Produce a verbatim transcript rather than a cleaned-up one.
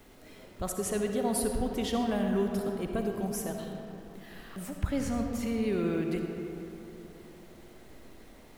Parce que ça veut dire en se protégeant l'un l'autre et pas de concert. Vous présentez euh, des